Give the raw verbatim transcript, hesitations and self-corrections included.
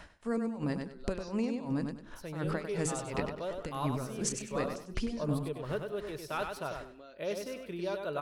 For a moment, but only a moment, Arkwright hesitated. Then he rose, lit the piano. और उसके महत्व के साथ-साथ ऐसे क्रियाकलाप